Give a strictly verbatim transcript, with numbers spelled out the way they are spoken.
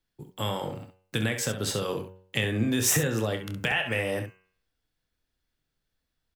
um the next episode, and it says like Batman.